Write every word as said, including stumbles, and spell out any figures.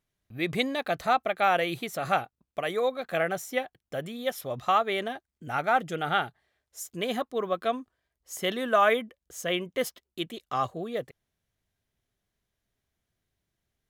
विभिन्नकथाप्रकारैः सह प्रयोगकरणस्य तदीयस्वभावेन नागार्जुनः स्नेहपूर्वकं celluloid scientist इति आहूयते।